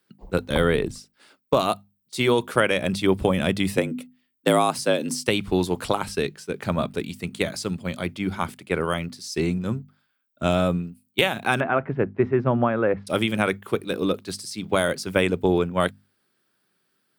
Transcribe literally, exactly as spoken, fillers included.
that there is. But to your credit and to your point, I do think there are certain staples or classics that come up that you think, yeah, at some point I do have to get around to seeing them. Um, yeah, and like I said, this is on my list. I've even had a quick little look just to see where it's available and where I